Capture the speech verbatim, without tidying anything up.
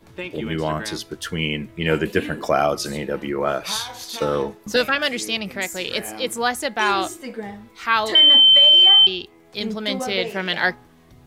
Thank you, nuances Instagram. Between, you know, the different clouds in A W S. So, so if I'm understanding correctly, it's it's less about Instagram. How implemented from an arch